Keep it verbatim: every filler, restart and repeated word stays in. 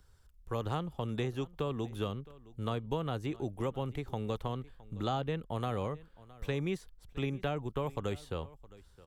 প্ৰধান সন্দেহযুক্ত লোকজন নব্য-নাজী উগ্ৰপন্থী সংগঠন ব্লাড এণ্ড অনাৰৰ ফ্লেমিছ স্প্লিণ্টাৰ গোটৰ সদস্য।